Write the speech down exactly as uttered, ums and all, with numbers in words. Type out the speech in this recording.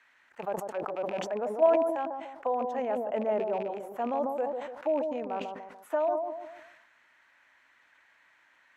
aktywacja Twojego wewnętrznego słońca, połączenia z energią miejsca mocy. Później masz całą